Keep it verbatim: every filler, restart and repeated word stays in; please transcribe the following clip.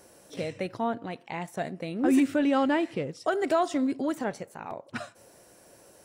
naked. They can't like air certain things. Oh, you fully are naked? On the girls' room, we always had our tits out.